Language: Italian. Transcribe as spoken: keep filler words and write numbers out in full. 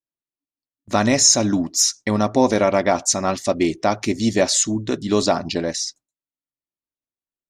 Vanessa Lutz è una povera ragazza analfabeta che vive a sud di Los Angeles.